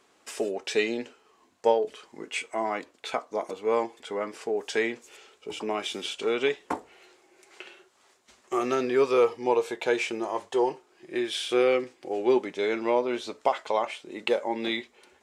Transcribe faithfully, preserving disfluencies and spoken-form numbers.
fourteen bolt, which I tap that as well to M fourteen, so it's nice and sturdy. And then the other modification that I've done is, um, or will be doing rather, is the backlash that you get on the